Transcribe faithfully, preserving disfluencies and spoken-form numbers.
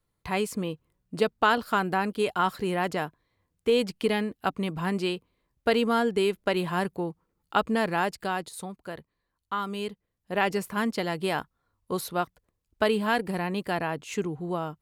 اٹھایس میں جب پال خاندان کے آخری راجا تیج کرن اپنے بھانجے پریمال دیو پریہار کو اپنا راج کاج سونپ کر آمیر راجستھان چلا گیا اس وقت پریہار گھرانے کا راج شروع ہوا ۔